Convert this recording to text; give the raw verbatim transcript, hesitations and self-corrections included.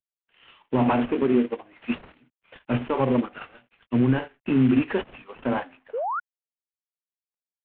La part superior de l'edifici es troba rematada amb una imbricació ceràmica.